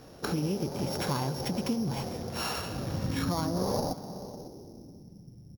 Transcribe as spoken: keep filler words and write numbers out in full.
created these trials to begin with. Trials